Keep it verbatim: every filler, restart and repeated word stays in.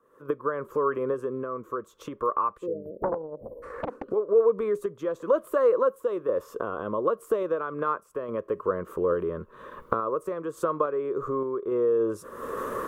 the Grand Floridian isn't known for its cheaper option. what, what would be your suggestion? Let's say let's say this, uh, Emma. Let's say that I'm not staying at the Grand Floridian. Uh, let's say I'm just somebody who is